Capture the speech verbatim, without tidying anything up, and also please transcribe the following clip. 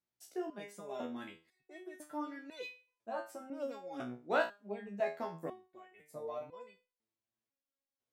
Still makes a lot of money. If it's Connor Nate, that's another one. What? Where did that come from? But it's a lot of money.